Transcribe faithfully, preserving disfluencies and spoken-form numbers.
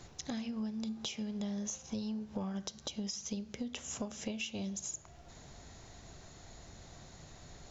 I went to the sea world to see beautiful fishes.